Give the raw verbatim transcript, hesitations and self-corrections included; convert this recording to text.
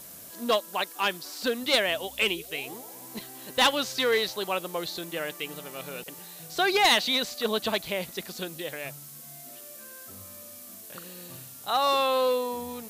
not like I'm tsundere or anything. That was seriously one of the most tsundere things I've ever heard. So yeah, she is still a gigantic tsundere. Oh